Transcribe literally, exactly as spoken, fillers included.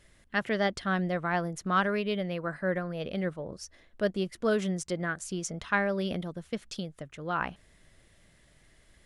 After that time, their violence moderated and they were heard only at intervals, but the explosions did not cease entirely until the fifteenth of July.